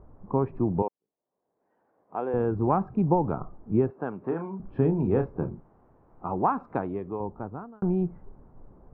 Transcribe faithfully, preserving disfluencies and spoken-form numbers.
Kościół Boży. Ale z łaski Boga jestem tym, czym jestem, a łaska Jego okazana mi